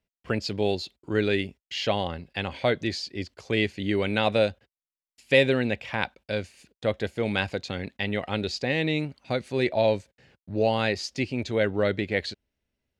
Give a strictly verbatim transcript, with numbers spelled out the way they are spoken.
principles really shine. And I hope this is clear for you. Another feather in the cap of Doctor Phil Maffetone and your understanding, hopefully, of why sticking to aerobic exercise